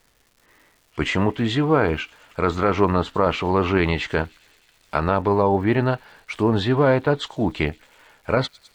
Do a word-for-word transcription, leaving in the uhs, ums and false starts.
«Почему ты зеваешь?» — раздраженно спрашивала Женечка. Она была уверена, что он зевает от скуки. Раз